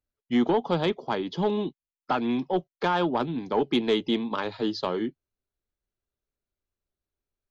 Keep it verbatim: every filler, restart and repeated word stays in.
如果佢喺葵涌鄧屋街揾唔到便利店買汽水